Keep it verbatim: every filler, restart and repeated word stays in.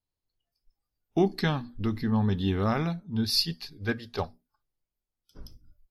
Aucun document médiéval ne cite d'habitants.